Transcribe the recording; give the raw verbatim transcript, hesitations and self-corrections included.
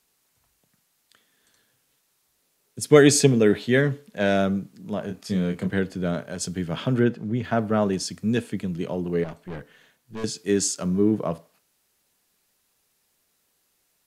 It's very similar here, um, like, you know, compared to the S and P five hundred. We have rallied significantly all the way up here. This is a move of